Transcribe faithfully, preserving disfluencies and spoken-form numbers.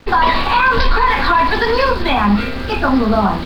And the credit card for the newsman. It's on the line.